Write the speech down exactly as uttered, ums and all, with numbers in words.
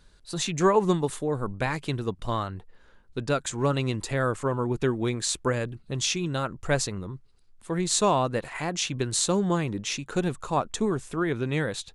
So she drove them before her back into the pond, the ducks running in terror from her with their wings spread, and she not pressing them, for he saw that had she been so minded she could have caught two or three of the nearest.